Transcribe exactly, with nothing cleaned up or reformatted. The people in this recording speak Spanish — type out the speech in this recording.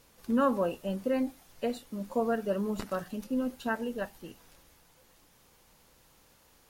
No voy en tren es un cover del músico argentino Charly García.